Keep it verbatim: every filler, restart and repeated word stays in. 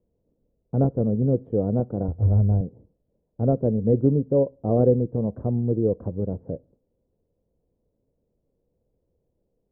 あなたの命を穴からあがない。あなたに恵みと憐れみとの冠をかぶらせ、